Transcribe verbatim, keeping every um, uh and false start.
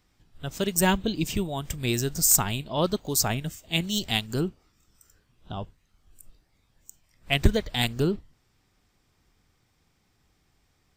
Now for example, if you want to measure the sine or the cosine of any angle, now enter that angle